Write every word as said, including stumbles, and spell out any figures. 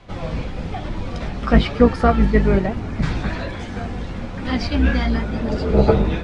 Kaşık yoksa bizde böyle. Her şeyini değerlendirmek.